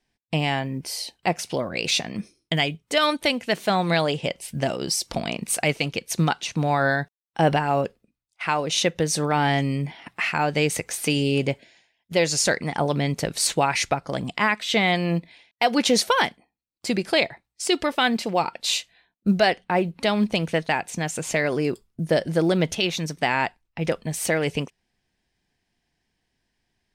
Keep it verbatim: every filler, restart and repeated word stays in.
and exploration. And I don't think the film really hits those points. I think it's much more about how a ship is run, how they succeed. There's a certain element of swashbuckling action, which is fun, to be clear. Super fun to watch. But I don't think that that's necessarily the, the limitations of that. I don't necessarily think